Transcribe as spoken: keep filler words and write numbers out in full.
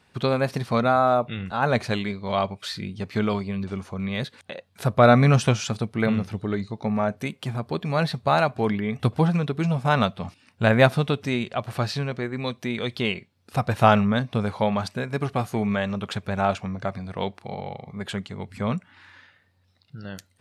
που τώρα δεύτερη φορά mm. άλλαξα λίγο άποψη για ποιο λόγο γίνονται οι δολοφονίες. Ε, θα παραμείνω ωστόσο σε αυτό που λέμε mm. το ανθρωπολογικό κομμάτι και θα πω ότι μου άρεσε πάρα πολύ το πώς αντιμετωπίζουν το θάνατο. Δηλαδή αυτό το ότι αποφασίζουν, παιδί μου, ότι οκ, okay, θα πεθάνουμε, το δεχόμαστε, δεν προσπαθούμε να το ξεπεράσουμε με κάποιον τρόπο, δεν ξέρω και εγώ ποιον. Ναι.